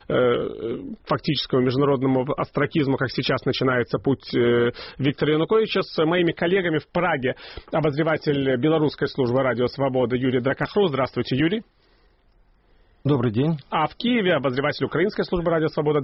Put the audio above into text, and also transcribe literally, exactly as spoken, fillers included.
фактического международного остракизма, как сейчас начинается путь Виктора Януковича. С моими коллегами в Праге обозреватель белорусской службы «Радио Свобода» Юрий Дракохру. Здравствуйте, Юрий. Добрый день. А в Киеве обозреватель украинской службы «Радио Свобода»